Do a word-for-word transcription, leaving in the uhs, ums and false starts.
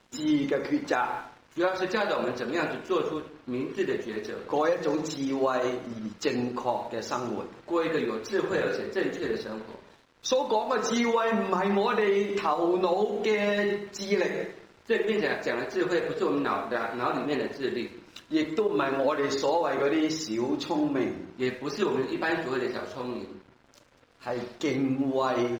智嘅抉擇，主要是教導我們怎麼樣去做出明智的抉擇，過一種智慧而正確嘅生活，過一個有智慧而且正確嘅生活。所講嘅智慧唔係我哋頭腦嘅智力，即係邊講講嘅智慧，不是我們腦的腦裡面的智力，亦都唔係我哋所謂嗰啲小聰明，也不是我們一般所謂的小聰明，係敬畏